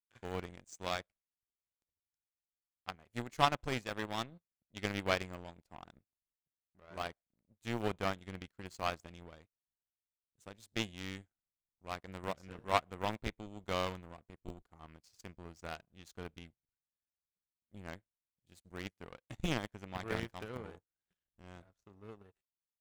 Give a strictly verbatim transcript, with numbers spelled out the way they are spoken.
recording. It's like, I don't know, if you were trying to please everyone, you're going to be waiting a long time. Right. Like, do or don't, you're going to be criticized anyway. It's like, just be you. Like, and the right, and the right, the wrong people will go, and the right people will come. It's as simple as that. You just got to be, you know, just breathe through it. you know, because it might breathe get uncomfortable. Through it. Yeah, absolutely.